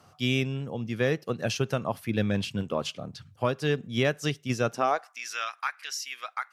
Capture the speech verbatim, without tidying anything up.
gehen um die Welt und erschüttern auch viele Menschen in Deutschland. Heute jährt sich dieser Tag, dieser aggressive Akt